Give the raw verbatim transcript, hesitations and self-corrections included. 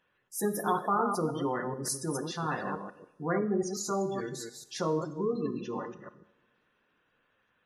Since Alfonso Jordan was still a child, Raymond's soldiers chose William Jordan.